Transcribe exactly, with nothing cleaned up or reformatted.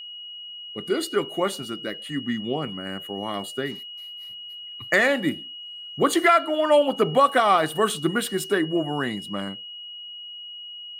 But there's still questions at that Q B one, man, for Ohio State. Andy, what you got going on with the Buckeyes versus the Michigan State Wolverines, man?